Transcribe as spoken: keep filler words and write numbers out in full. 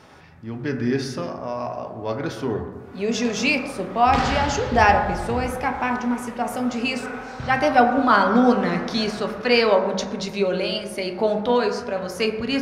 e obedeça ao agressor. E o jiu-jitsu pode ajudar a pessoa a escapar de uma situação de risco. Já teve alguma aluna que sofreu algum tipo de violência e contou isso para você e por isso